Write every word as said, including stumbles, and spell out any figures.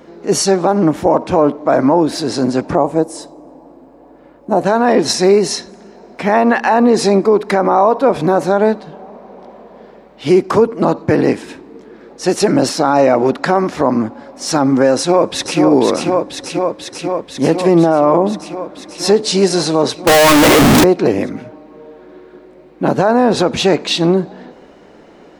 is the one foretold by Moses and the prophets. Nathanael says, can anything good come out of Nazareth? He could not believe that the Messiah would come from somewhere so obscure. So obscure, obscure, obscure, Yet we know that Jesus was born in Bethlehem. Nathanael's objection